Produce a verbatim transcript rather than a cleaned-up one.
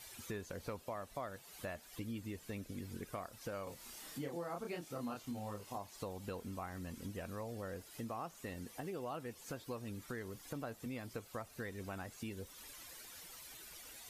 are so far apart that the easiest thing to use is a car. So yeah, we're up against a much more hostile built environment in general, whereas in Boston, I think a lot of it's such low-hanging fruit. Sometimes to me, I'm so frustrated when I see this